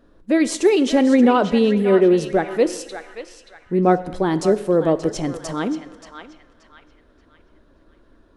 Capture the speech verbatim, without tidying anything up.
Very strange Henry not being here to his breakfast, remarked the planter for about the tenth time.